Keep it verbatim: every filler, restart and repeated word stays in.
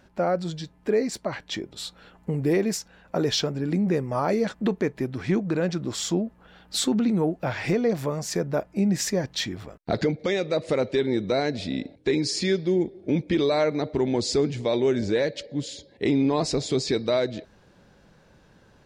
deputados de três partidos. Um deles, Alexandre Lindemeyer, do P T do Rio Grande do Sul, sublinhou a relevância da iniciativa. A campanha da fraternidade tem sido um pilar na promoção de valores éticos em nossa sociedade.